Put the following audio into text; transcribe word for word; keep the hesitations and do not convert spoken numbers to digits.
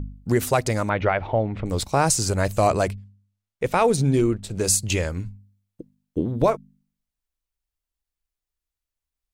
reflecting on my drive home from those classes, and I thought, like, if I was new to this gym, what